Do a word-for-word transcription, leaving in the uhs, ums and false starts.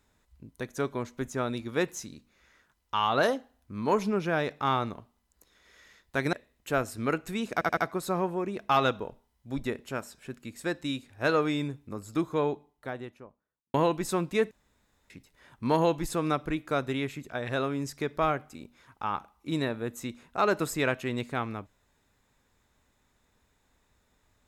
tak celkom špeciálnych vecí. Ale možno, že aj áno. Tak čas mŕtvych, ako sa hovorí, alebo bude čas všetkých svätých, Halloween, noc duchov, kadečo. Mohol by som tieto riešiť. Mohol by som napríklad riešiť aj halloweenské party a iné veci, ale to si radšej nechám na...